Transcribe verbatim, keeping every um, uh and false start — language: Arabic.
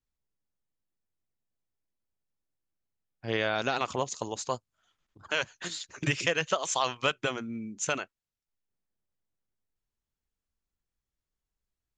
هي لا، انا خلاص خلصتها. دي كانت اصعب مادة من سنة.